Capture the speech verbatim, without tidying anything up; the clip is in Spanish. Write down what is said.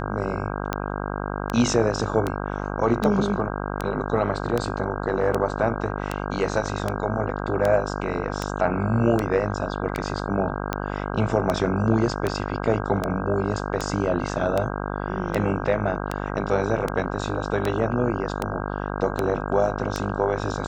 me hice de ese hobby. Ahorita uh-huh. pues con, con la maestría sí tengo que leer bastante, y esas sí son como lecturas que están muy densas, porque sí es como información muy específica y como muy especializada uh-huh. en un tema. Entonces de repente sí la estoy leyendo y es como tengo que leer cuatro o cinco veces